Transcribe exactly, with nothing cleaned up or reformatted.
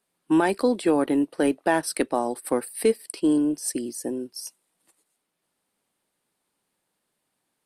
Michael Jordan played basketball for fifteen seasons.